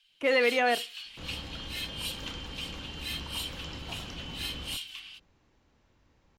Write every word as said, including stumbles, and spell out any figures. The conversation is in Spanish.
¿Qué debería haber?